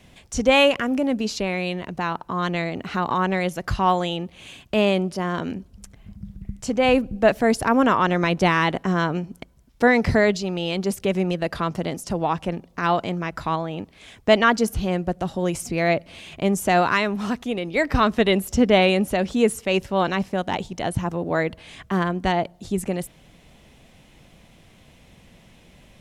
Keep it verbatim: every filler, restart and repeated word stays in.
Today, I'm going to be sharing about honor and how honor is a calling. And um, today, but first, I want to honor my dad um, for encouraging me and just giving me the confidence to walk in, out in my calling. But not just him, but the Holy Spirit. And so I am walking in your confidence today. And so he is faithful, and I feel that he does have a word um, that he's going to